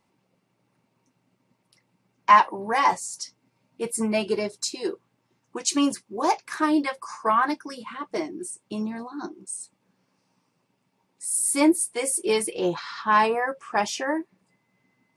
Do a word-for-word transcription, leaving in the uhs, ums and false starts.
At rest, it's negative two, which means what kind of chronically happens in your lungs? Since this is a higher pressure,